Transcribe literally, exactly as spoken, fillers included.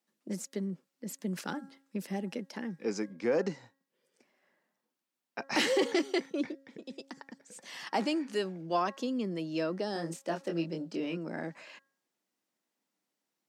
it's been it's been fun. We've had a good time. Is it good? Yes. I think the walking and the yoga and stuff that we've been doing where